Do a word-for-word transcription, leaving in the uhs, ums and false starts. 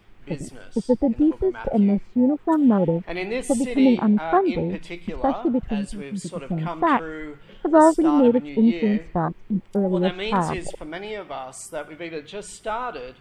business is that the deepest and most uniform motive and in this for becoming city, unfriendly, uh, in particular, especially between as we've sort of come sex, through have already made its influence felt in earliest childhood. What that means is for many of us that we've either just started